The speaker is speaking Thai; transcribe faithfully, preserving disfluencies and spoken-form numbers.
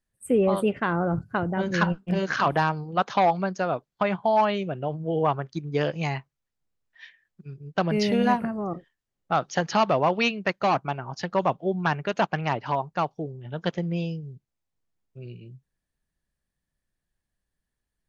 สีเออสีขาวเหรอขาวเออดำหรือไง ขาเออขาวดำแล้วท้องมันจะแบบห้อยๆเหมือนนมวัวมันกินเยอะไงอืมแต่มันเชื่องนึกภาพออกแบบฉันชอบแบบว่าวิ่งไปกอดมันเนาะฉันก็แบบอุ้มมันก็จับมันหงายท้องเกาพุงเนี่ยแล้วก็จะนิ่งอืม